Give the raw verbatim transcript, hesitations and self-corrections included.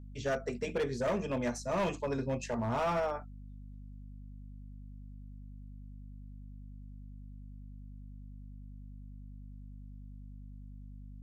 já tem, tem previsão de nomeação, de quando eles vão te chamar?